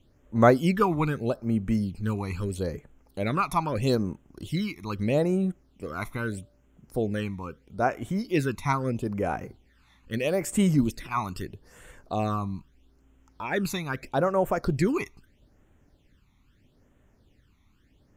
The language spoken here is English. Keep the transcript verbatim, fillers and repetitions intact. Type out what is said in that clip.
my ego wouldn't let me be No Way Jose. And I'm not talking about him. He, like Manny, I forgot his full name, but that he is a talented guy. In N X T, he was talented. Um, I'm saying I, I don't know if I could do it.